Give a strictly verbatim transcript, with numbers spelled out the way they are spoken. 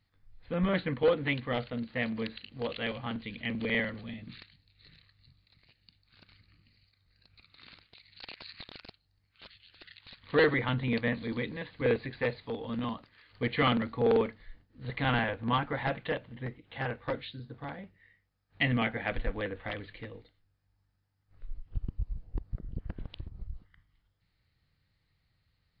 So the most important thing for us to understand was what they were hunting and where and when. For every hunting event we witnessed, whether successful or not, we try and record the kind of microhabitat that the cat approaches the prey, and the microhabitat where the prey was killed.